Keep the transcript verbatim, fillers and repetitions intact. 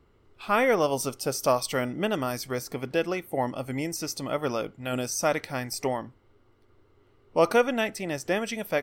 Higher levels of testosterone minimize risk of a deadly form of immune system overload known as cytokine storm. While COVID nineteen has damaging effects